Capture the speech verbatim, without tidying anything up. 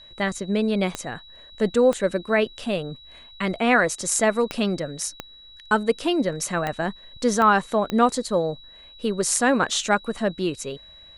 that of Mignonetta, the daughter of a great king, and heiress to several kingdoms. Of the kingdoms, however, Desire thought not at all. He was so much struck with her beauty.